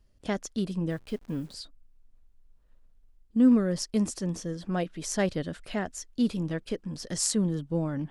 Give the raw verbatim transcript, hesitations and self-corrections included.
cats eating their kittens. Numerous instances might be cited of cats eating their kittens as soon as born.